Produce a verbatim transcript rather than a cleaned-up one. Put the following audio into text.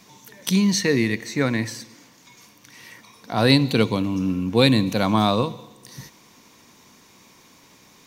quince direcciones adentro con un buen entramado.